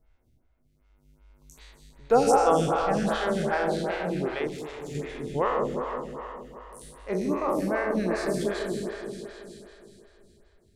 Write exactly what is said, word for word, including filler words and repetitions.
Does um, cancer have any relation to the world? If you are American citizen,